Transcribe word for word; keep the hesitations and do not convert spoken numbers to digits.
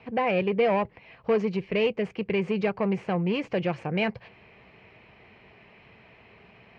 da L D O. Rose de Freitas, que preside a Comissão Mista de Orçamento,